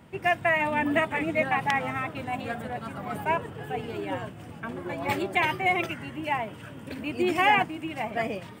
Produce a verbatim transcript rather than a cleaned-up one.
करता है अंदर कहीं देखा था यहाँ की नहीं सुरक्षित है, सब सही है यहाँ। हम तो यही चाहते हैं कि दीदी आए, दीदी है दीदी रहे।